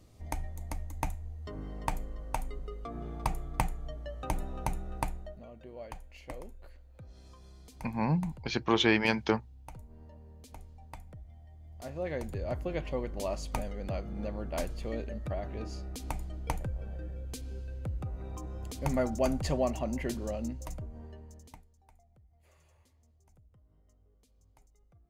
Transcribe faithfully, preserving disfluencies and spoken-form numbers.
Now do I choke? Uh-huh. Ese procedimiento. I feel like I did. I feel like I choked at the last spam, even though I've never died to it in practice. In my one to one hundred run.